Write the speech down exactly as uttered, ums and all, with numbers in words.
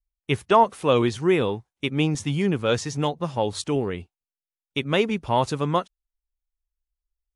If dark flow is real, it means the universe is not the whole story. It may be part of a much